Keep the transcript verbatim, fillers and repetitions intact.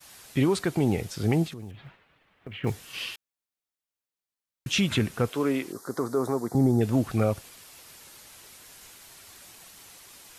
Перевозка отменяется, заменить его нельзя. Почему? Учитель, который, которых должно быть не менее двух на